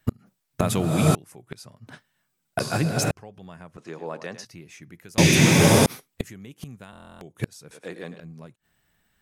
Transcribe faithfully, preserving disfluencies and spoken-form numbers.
That's all we will focus on. I, I think that's the problem I have with the whole identity issue, because ultimately, if you're making that focus, if and, and like